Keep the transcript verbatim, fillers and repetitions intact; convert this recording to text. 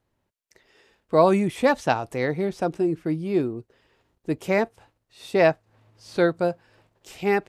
For all you chefs out there, here's something for you. The Camp Chef Serpa Camp